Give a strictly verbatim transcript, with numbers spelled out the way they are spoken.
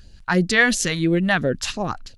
I dare say you were never taught.